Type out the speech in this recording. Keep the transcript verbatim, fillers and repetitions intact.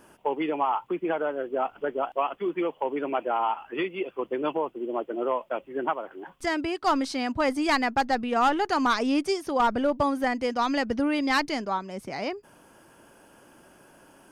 ခေါ်ပြီးတော့မှဖိစီထားတဲ့အတွက်ကြောင့်အထူးအစည်းအဝေးခေါ်ပြီးတော့မှဒါအရေးကြီးအဆိုတင်သွင်းဖို့ဆိုပြီးတော့မှကျွန်တော်တို့စီစဉ်ထားပါတယ်ခင်ဗျာကြံပေးကော်မရှင်ဖွဲ့စည်းရတဲ့ပတ်သက်ပြီးတော့လွှတ်တော်မှာအရေးကြီးအဆိုကဘယ်လိုပုံစံတင်သွားမလဲဘယ်သူတွေများတင်သွားမလဲဆရာရဲ့